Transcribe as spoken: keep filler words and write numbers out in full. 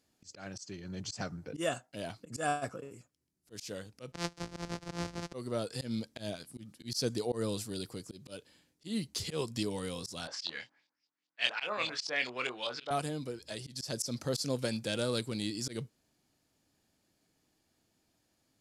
Dynasty, and they just haven't been. Yeah, yeah, exactly. For sure. But spoke about him. Uh, we, we said the Orioles really quickly, but he killed the Orioles last year. And I don't understand what it was about him, but he just had some personal vendetta. Like when he, he's like a